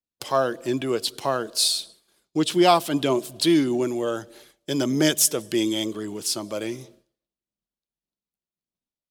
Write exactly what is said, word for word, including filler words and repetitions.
part into its parts, which we often don't do when we're in the midst of being angry with somebody.